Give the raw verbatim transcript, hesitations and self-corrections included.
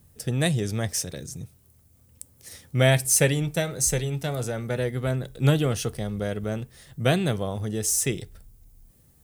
hogy nehéz megszerezni. Mert szerintem, szerintem az emberekben, nagyon sok emberben benne van, hogy ez szép.